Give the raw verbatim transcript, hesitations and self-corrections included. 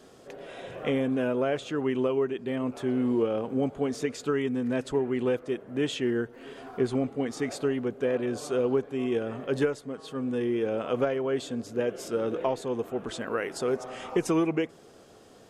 And uh, last year we lowered it down to uh, one point six three, and then that's where we left it this year is one point six three, but that is uh, with the uh, adjustments from the uh, evaluations, that's uh, also the four percent rate. So it's it's a little bit